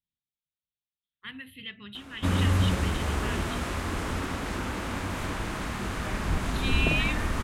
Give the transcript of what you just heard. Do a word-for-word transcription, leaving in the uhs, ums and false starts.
Ai, meu filho, é bom demais. Tu já assistiu Perdido em Marte? Que